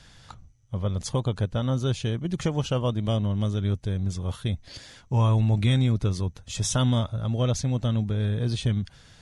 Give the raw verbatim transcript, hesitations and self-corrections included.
אבל הצחוק הקטן הזה, שבדיוק שבוע שעבר דיברנו על מה זה להיות uh, מזרחי, או ההומוגניות הזאת, ששמה, אמרו לשים אותנו באיזשהם